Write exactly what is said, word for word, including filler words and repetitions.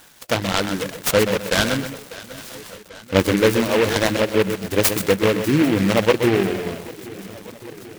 فاهم الفايدة فعلا، لكن لازم اول حاجة اعملها دراسة الجدول دي، وان انا برضو